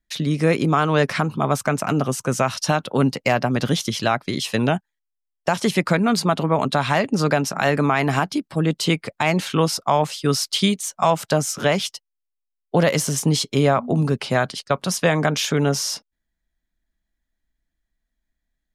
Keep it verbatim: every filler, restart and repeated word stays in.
liege, Immanuel Kant mal was ganz anderes gesagt hat und er damit richtig lag, wie ich finde, dachte ich, wir können uns mal drüber unterhalten, so ganz allgemein. Hat die Politik Einfluss auf Justiz, auf das Recht oder ist es nicht eher umgekehrt? Ich glaube, das wäre ein ganz schönes